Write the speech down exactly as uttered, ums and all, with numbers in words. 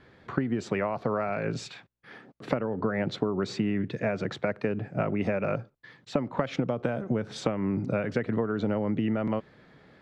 previously authorized. Federal grants were received as expected. Uh, we had a, some question about that with some uh, executive orders and O M B memo.